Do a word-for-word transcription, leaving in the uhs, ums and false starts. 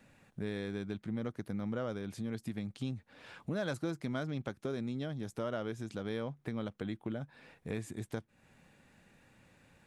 de, de, del primero que te nombraba, del señor Stephen King. Una de las cosas que más me impactó de niño, y hasta ahora a veces la veo, tengo la película, es esta